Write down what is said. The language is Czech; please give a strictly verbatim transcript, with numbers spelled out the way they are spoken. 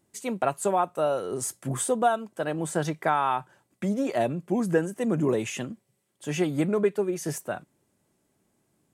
s tím pracovat způsobem, kterému se říká P D M, Pulse Density Modulation, což je jednobitový systém.